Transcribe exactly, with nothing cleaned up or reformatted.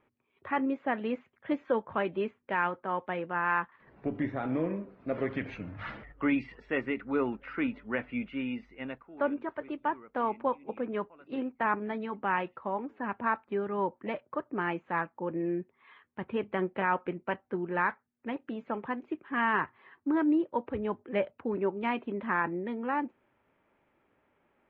ท่านมิซาลิสคริสโซคอยดิสกล่าวต่อไปว่า που πιθανόν να προκύψουν. Greece says it will treat refugees in accordance ตนจะปฏิบัติต่อพวกอพยพอิงตามนโยบายของสหภาพยุโรปและกฎหมายสากลประเทศดังกล่าวเป็นประตูหลักในปีสองพันสิบห้าเมื่อมีอพยพและผู้ยกย้ายถิ่นฐานหนึ่งล้าน